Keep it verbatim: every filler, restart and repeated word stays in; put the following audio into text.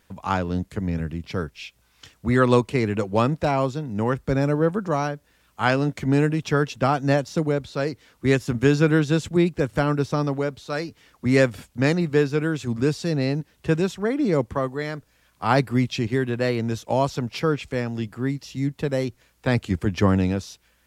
of Island Community Church. We are located at one thousand North Banana River Drive. island community church dot net is the website. We had some visitors this week that found us on the website. We have many visitors who listen in to this radio program. I greet you here today, and this awesome church family greets you today. Thank you for joining us.